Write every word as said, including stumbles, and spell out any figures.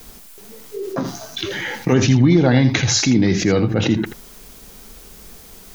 Roedd hi wir angen cysgu neithiwr, felly